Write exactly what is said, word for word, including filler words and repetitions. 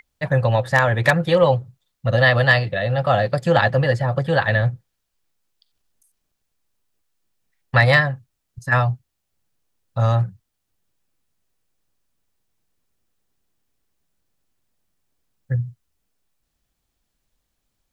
Các phim cùng một sao thì bị cấm chiếu luôn. Mà từ nay bữa nay lại nó có lại có chiếu lại, tôi không biết tại sao có chiếu lại nữa. Mà nha, sao? Ờ,